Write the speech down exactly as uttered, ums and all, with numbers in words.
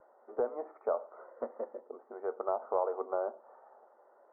téměř včas. To myslím, že je pro nás chvályhodné.